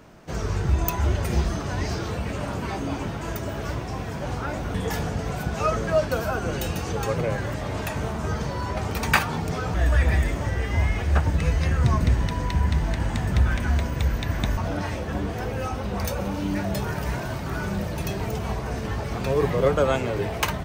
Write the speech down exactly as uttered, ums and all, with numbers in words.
நம்ம ஊர் பரோட்டா தாங்க அது.